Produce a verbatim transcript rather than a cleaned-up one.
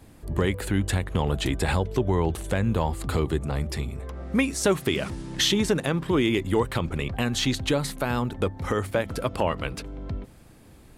Breakthrough technology to help the world fend off COVID nineteen. Meet Sophia. She's an employee at your company and she's just found the perfect apartment.